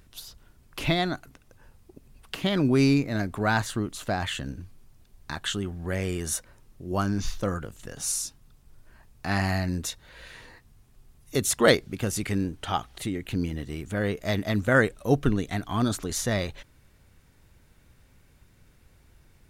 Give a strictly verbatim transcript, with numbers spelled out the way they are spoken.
can can we, in a grassroots fashion, actually raise one third of this? And it's great because you can talk to your community very and, and very openly and honestly say,